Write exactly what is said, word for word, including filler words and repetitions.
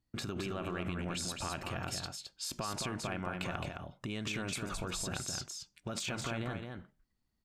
To the We Love Arabian Horses podcast, sponsored by Markel, the insurance with horse sense. Let's jump right in.